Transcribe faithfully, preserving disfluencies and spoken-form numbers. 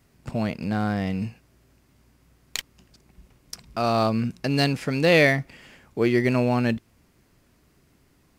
point nine. Um, and then from there, what you're going to want to